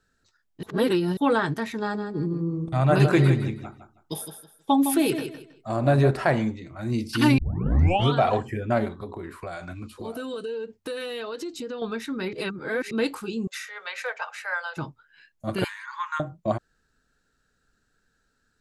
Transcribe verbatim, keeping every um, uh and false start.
没有破烂，但是呢，嗯，啊，那就更应景了。荒废的。啊，那就太应景了。你集四百，我觉得那有个鬼出来能够出来。我的我的，对，我就觉得我们是没呃没苦硬吃，没事儿找事儿那种。OK，然后呢？我还